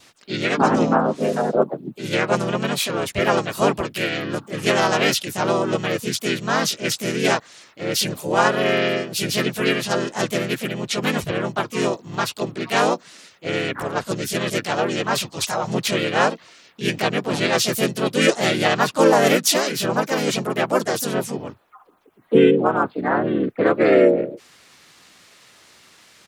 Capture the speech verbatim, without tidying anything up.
Y llegue cuando, y llegue cuando menos menos se lo espera, a lo mejor, porque el día de Alavés quizá lo, lo merecisteis más. Este día, eh, sin jugar, eh, sin ser inferiores al, al Tenerife, ni mucho menos, pero era un partido más complicado eh, por las condiciones de calor y demás, os costaba mucho llegar. Y en cambio, pues llega ese centro tuyo, eh, y además con la derecha, y se lo marcan ellos en propia puerta. Esto es el fútbol. Sí, bueno, al final creo que